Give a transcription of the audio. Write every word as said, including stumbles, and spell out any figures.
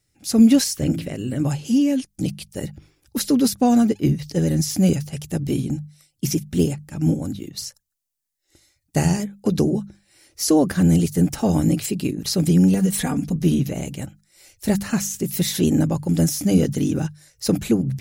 som just den kvällen var helt nykter och stod och spanade ut över den snötäckta byn i sitt bleka månljus. Där och då såg han en liten tanig figur som vinglade fram på byvägen för att hastigt försvinna bakom den snödriva som plog